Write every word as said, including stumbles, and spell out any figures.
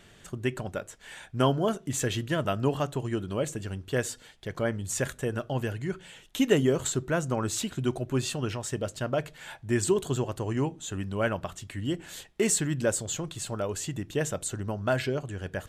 des cantates. Néanmoins, il s'agit bien d'un oratorio de Noël, c'est-à-dire une pièce qui a quand même une certaine envergure, qui d'ailleurs se place dans le cycle de composition de Jean-Sébastien Bach des autres oratorios, celui de Noël en particulier, et celui de l'Ascension, qui sont là aussi des pièces absolument majeures du répertoire